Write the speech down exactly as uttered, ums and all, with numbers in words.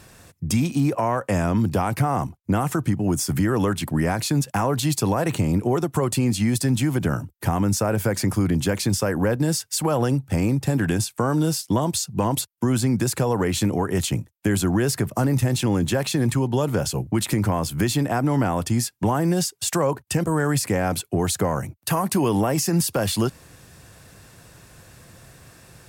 D E R M dot com. Not for people with severe allergic reactions, allergies to lidocaine, or the proteins used in Juvederm. Common side effects include injection site redness, swelling, pain, tenderness, firmness, lumps, bumps, bruising, discoloration, or itching. There's a risk of unintentional injection into a blood vessel, which can cause vision abnormalities, blindness, stroke, temporary scabs, or scarring. Talk to a licensed specialist.